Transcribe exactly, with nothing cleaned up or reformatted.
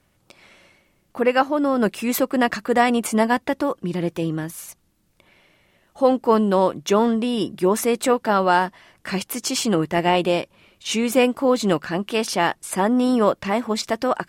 これが炎の急速な拡大につながったと見られています。香港のジョン・リー行政長官は過失致死の疑いで修繕工事の関係者さんにんを逮捕したと明